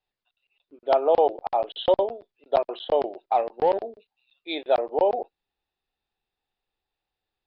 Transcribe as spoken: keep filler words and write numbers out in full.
De l'ou al sou, del sou al bou i del bou...